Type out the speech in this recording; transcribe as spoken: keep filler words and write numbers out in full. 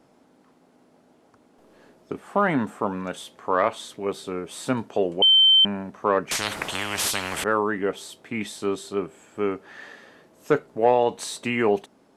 The frame from this press was a simple welding project using various pieces of uh, thick-walled steel